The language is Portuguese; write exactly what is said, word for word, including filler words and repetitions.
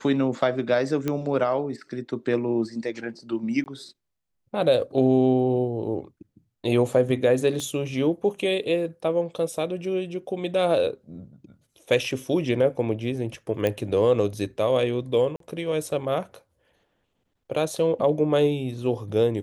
fui no Five Guys, eu vi um mural escrito pelos integrantes do Migos. Cara, o. E o Five Guys ele surgiu porque estavam cansados de, de comida fast food, né? Como dizem, tipo McDonald's e tal. Aí o dono criou essa marca pra ser um- algo mais orgânico.